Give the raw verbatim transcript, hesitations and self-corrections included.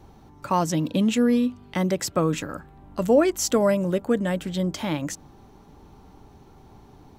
causing injury and exposure. Avoid storing liquid nitrogen tanks